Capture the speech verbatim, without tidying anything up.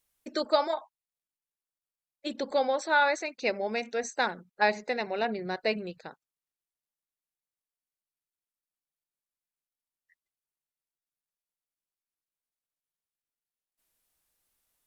¿Y tú cómo, y tú cómo sabes en qué momento están? A ver si tenemos la misma técnica.